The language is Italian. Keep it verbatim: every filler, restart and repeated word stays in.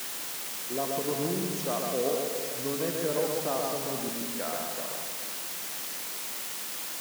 La pronuncia O non è però stata modificata.